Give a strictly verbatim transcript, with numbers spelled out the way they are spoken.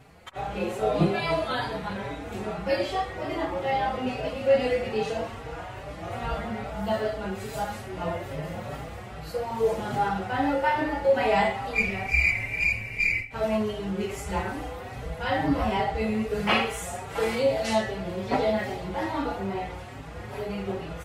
Okay, so yun na yung ano ka. Pwede siya, pwede na po tayo na kung hindi pwede repetition. Dapat mag-susap sa So, mga, paano, paano na pumayat? Ingat. How many weeks lang? Paano pumayat? twenty-two weeks. Pwede natin yun. Diyan natin yun. Paano nga ba pumayat? twenty-two weeks.